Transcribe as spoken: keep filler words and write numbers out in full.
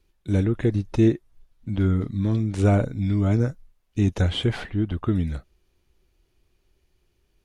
La localité de Manzanuane est un chef-lieu de commune.